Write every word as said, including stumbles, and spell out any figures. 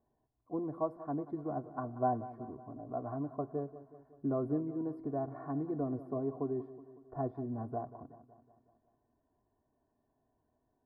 اون میخواست همه چیز رو از اول شروع کنه و به همین خاطر لازم میدونست که در همه دانسته‌های خودش تجدید نظر کنه.